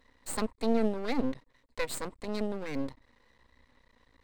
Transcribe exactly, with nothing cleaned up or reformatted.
Something in the wind. There's something in the wind.